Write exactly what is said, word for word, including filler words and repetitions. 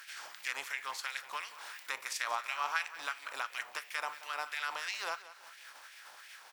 Jennifer González Colón, de que se va a trabajar las, las partes que eran buenas de la medida